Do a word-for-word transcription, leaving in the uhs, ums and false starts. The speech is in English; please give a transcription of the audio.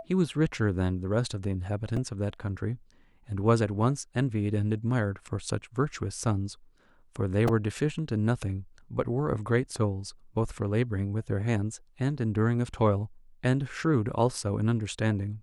He was richer than the rest of the inhabitants of that country, and was at once envied and admired for such virtuous sons, for they were deficient in nothing, but were of great souls, both for laboring with their hands and enduring of toil, and shrewd also in understanding.